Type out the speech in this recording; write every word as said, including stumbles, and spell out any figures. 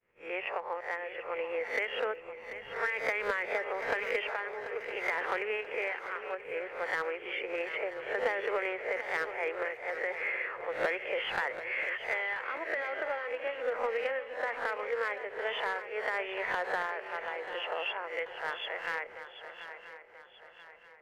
آقا درجه سه شد. ما در این مرکز اون سالی کشورمون بود که در حالیه که احوال دیروز با دمای پیشینه چهل و سه درجه بالای صفر کمترین مرکز استانی کشور. اما به نظر برندگی اگه بخوام بگم امروز در سواحل مرکزی و شرقی دریای خزر و ریز چهارشنبه بخش غربی